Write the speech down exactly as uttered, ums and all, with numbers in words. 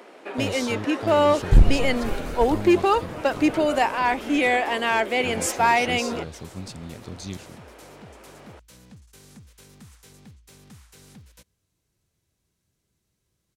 Meeting new people, meeting old people, but people that are here and are very inspiring. 手风琴演奏技术。